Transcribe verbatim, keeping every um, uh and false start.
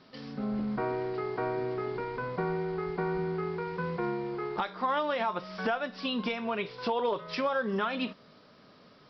I currently have a seventeen game winning total of two hundred ninety